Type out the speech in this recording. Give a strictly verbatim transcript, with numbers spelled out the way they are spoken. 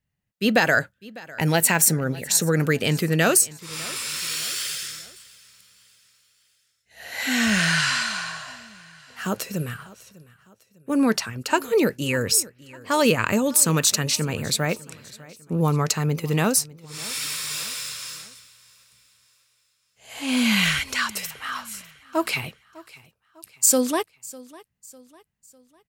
Be better. Be better. And let's have some room here. So we're going to breathe in through the nose. Out through the mouth. One more time. Tug on your ears. Hell yeah. I hold so much tension in my ears, right? One more time in through the nose. And out through the mouth. Okay. Okay. So let so let so let so let